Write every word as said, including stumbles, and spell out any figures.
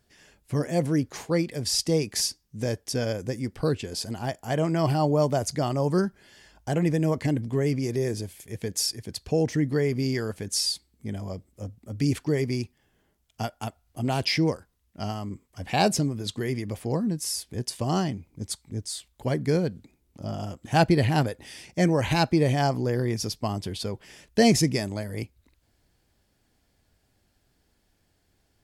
for every crate of steaks that uh, that you purchase. And I, I don't know how well that's gone over. I don't even know what kind of gravy it is. If if it's if it's poultry gravy or if it's, you know, a, a, a beef gravy. I, I, I'm not sure. Um, I've had some of his gravy before, and it's it's fine. It's it's quite good. Uh, happy to have it. And we're happy to have Larry as a sponsor. So thanks again, Larry.